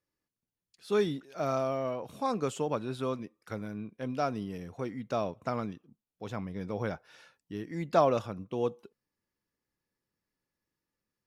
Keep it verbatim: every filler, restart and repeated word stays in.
所以呃，换个说法就是说，你可能 M 大你也会遇到，当然你，我想每个人都会啦，也遇到了很多